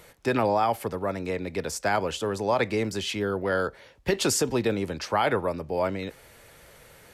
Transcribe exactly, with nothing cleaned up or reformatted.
didn't allow for the running game to get established. There was a lot of games this year where Pitt just simply didn't even try to run the ball. I mean,